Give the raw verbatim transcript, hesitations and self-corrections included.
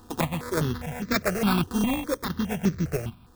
Si tratta di una macchina partita di tipo.